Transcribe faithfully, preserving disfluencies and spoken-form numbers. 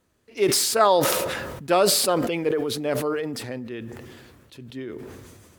itself does something that it was never intended to do.